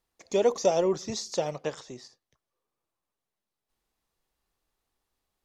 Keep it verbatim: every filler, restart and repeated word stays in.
Tekker akk teɛrurt-is d taɛenqiqt-is.